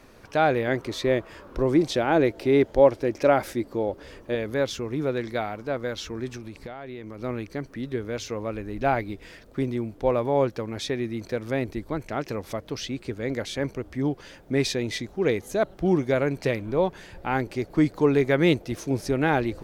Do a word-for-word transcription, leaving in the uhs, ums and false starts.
Tale, anche se è provinciale, che porta il traffico eh, verso Riva del Garda, verso le Giudicarie, Madonna di Campiglio e verso la Valle dei Laghi, quindi un po' alla volta una serie di interventi e quant'altro hanno fatto sì che venga sempre più messa in sicurezza, pur garantendo anche quei collegamenti funzionali